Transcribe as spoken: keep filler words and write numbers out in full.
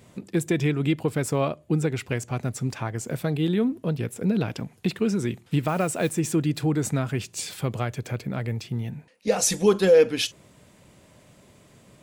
ist der Theologieprofessor unser Gesprächspartner zum Tagesevangelium und jetzt in der Leitung. Ich grüße Sie. Wie war das, als sich so die Todesnachricht verbreitet hat in Argentinien? Ja, sie wurde bestimmt